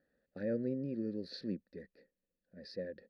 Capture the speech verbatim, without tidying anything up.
"I only need a little sleep, Dick," I said.